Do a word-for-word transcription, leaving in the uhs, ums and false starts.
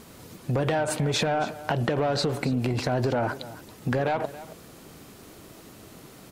badaaf meeshaa adda baasuuf gingilchaa jira. Garaa